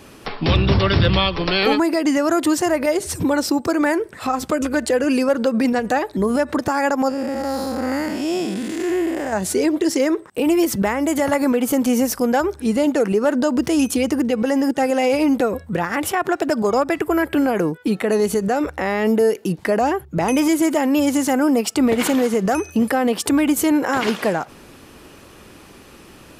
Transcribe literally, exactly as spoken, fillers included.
Oh my God, ఇది ఎవరో చూసారా గైస్? మన సూపర్ మ్యాన్ హాస్పిటల్కి వచ్చాడు, లివర్ దొబ్బిందంట. నువ్వెప్పుడు తాగడం same to same. Anyways bandage అలాగే మెడిసిన్ తీసేసుకుందాం. ఇదేంటో లివర్ దొబ్బితే ఈ చేతికి దెబ్బలు ఎందుకు తగిలాయో ఏంటో. బ్రాండ్ షాప్ లో పెద్ద గొడవ పెట్టుకున్నట్టున్నాడు. ఇక్కడ వేసేద్దాం అండ్ ఇక్కడ బ్యాండేజెస్ అయితే అన్ని వేసేసాను. నెక్స్ట్ మెడిసిన్ వేసేద్దాం. ఇంకా నెక్స్ట్ మెడిసిన్ ఇక్కడ